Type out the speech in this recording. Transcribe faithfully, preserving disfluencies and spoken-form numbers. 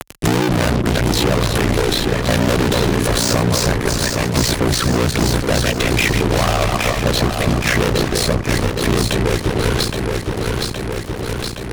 and meditated for some seconds, his face working with agitation a while, as if he dreaded something appeared to make the worst.